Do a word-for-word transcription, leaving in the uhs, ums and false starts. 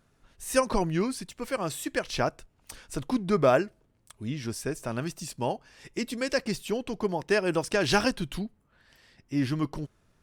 C'est encore mieux, c'est tu peux faire un super chat. Ça te coûte deux balles. Oui, je sais, c'est un investissement. Et tu mets ta question, ton commentaire. Et dans ce cas, j'arrête tout. Et je me compte.